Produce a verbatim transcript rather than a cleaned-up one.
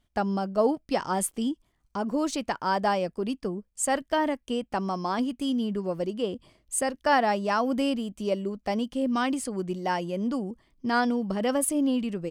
ತಮ್ಮ ಗೌಪ್ಯ ಆಸ್ತಿ, ಅಘೋಷಿತ ಆದಾಯ ಕುರಿತು ಸರ್ಕಾರಕ್ಕೆ ತಮ್ಮ ಮಾಹಿತಿ ನೀಡುವವರಿಗೆ ಸರ್ಕಾರ ಯಾವುದೇ ರೀತಿಯಲ್ಲೂ ತನಿಖೆ ಮಾಡಿಸುವುದಿಲ್ಲ ಎಂದೂ ನಾನು ಭರವಸೆ ನೀಡಿರುವೆ.